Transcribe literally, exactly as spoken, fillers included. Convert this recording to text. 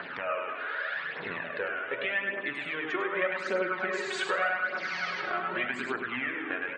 Um, and uh, again, if you enjoyed the episode, please subscribe, uh, leave us a review.